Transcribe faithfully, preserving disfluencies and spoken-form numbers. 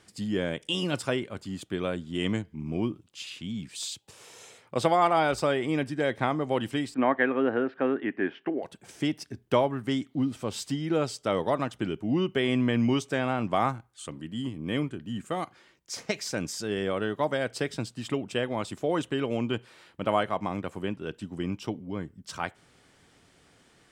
De er en og tre, og de spiller hjemme mod Chiefs. Og så var der altså en af de der kampe, hvor de fleste nok allerede havde skrevet et stort, fedt W ud for Steelers, der jo godt nok spillede på udebane, men modstanderen var, som vi lige nævnte lige før, Texans. Og det kan godt være, at Texans de slog Jaguars i forrige spillerunde, men der var ikke ret mange, der forventede, at de kunne vinde to uger i træk.